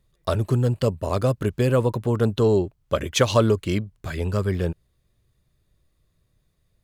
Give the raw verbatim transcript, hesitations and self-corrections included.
అనుకున్నంత బాగా ప్రిపేర్ అవ్వకపోవడంతో పరీక్ష హాల్లోకి భయంగా వెళ్ళాను.